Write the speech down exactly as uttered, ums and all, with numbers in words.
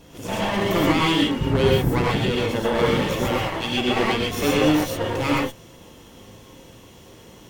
Combined with what I did as a lawyer as well. And you need to make decisions.